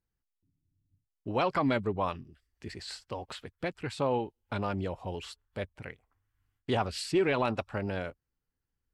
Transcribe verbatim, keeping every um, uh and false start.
Welcome everyone. This is Talks with Petri Show, and I'm your host, Petri. We have a serial entrepreneur